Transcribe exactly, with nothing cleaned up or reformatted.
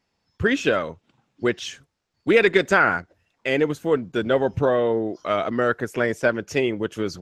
pre-show, which we had a good time. And it was for the Nova Pro uh, American Slaying seventeen, which was